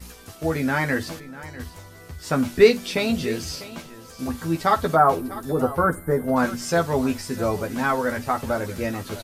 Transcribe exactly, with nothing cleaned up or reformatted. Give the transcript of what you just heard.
forty-niners. Some big changes. We, we talked about well, the first big one several weeks ago, but now we're going to talk about it again. It's